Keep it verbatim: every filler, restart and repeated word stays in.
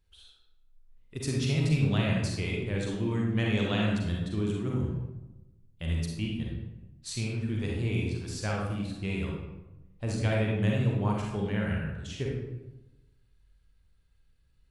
Its enchanting landscape has allured many a landsman to his ruin, and its beacon, seen through the haze of a southeast gale, has guided many a watchful mariner to ship.